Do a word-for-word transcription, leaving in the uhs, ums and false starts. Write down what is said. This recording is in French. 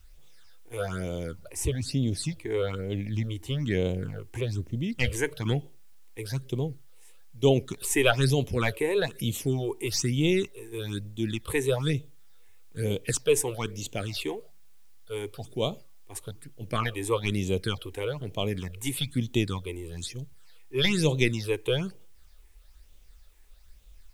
Heu, bah, c'est le signe aussi que, heu, les meetings, heu, plaisent au public. Exactement, exactement. Donc c'est la raison pour laquelle il faut essayer, heu, de les préserver. Heu, espèces en voie de disparition, heu, pourquoi? Parce qu'on parlait des organisateurs tout à l'heure, on parlait de la difficulté d'organisation. Les organisateurs